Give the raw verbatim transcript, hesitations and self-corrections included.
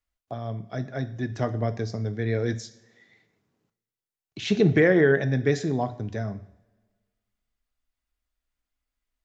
Um, I, I did talk about this on the video. It's she can barrier and then basically lock them down.